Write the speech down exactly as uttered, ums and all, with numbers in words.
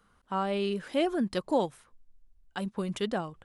I haven't a cough, I pointed out.